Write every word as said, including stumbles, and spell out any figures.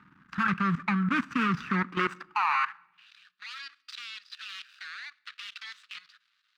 Titles on this year's shortlist are